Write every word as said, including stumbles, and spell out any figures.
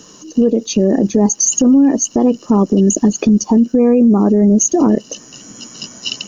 literature addressed similar aesthetic problems as contemporary modernist art.